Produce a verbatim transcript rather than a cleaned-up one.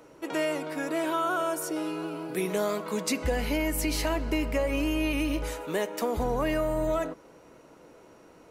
देख रहा सी बिना कुछ कहे सी छड़ गई मैथों होयो।